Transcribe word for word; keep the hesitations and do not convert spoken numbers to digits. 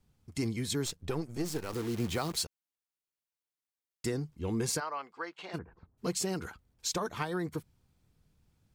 LinkedIn users don't visit other leading job sites. LinkedIn, you'll miss out on great candidates like Sandra. Start hiring for